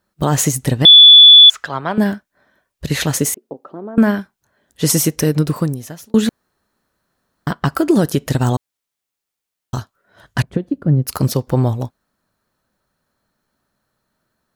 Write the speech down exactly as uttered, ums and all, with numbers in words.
Bola si zdrvená, sklamaná, prišla si si oklamaná, že si si to jednoducho nezaslúžila? A ako dlho ti trvalo? A čo ti konec koncov pomohlo?